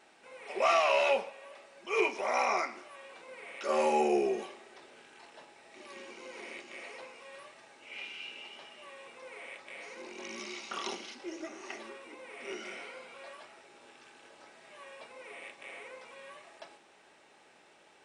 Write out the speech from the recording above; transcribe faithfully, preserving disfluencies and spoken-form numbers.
Hello? Move on. Go.